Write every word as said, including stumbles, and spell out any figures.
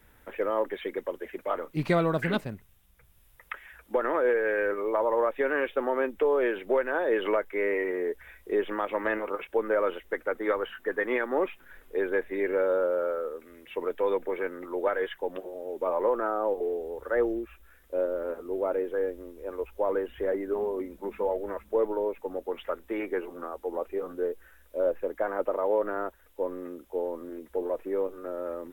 nacional que sí que participaron. ¿Y qué valoración hacen? Bueno, eh, la valoración en este momento es buena, es la que es más o menos responde a las expectativas que teníamos, es decir, eh, sobre todo pues en lugares como Badalona o Reus, eh, lugares en, en los cuales se ha ido incluso a algunos pueblos como Constantí, que es una población de eh, cercana a Tarragona, con, con población eh,